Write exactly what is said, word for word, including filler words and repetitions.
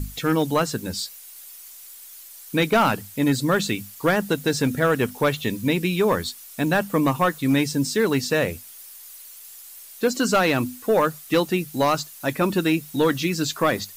eternal blessedness. May God, in His mercy, grant that this imperative question may be yours, and that from the heart you may sincerely say, "Just as I am poor, guilty, lost, I come to Thee, Lord Jesus Christ,